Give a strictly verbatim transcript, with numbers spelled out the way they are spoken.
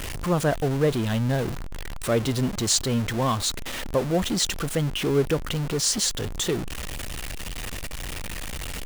Brother, already I know, for I didn't disdain to ask, but what is to prevent your adopting a sister too?"